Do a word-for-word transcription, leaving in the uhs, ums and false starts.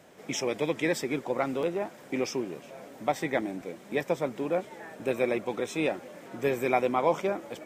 y sobre todo quiere seguir cobrando ella y los suyos, básicamente. Y a estas alturas, desde la hipocresía, desde la demagogia,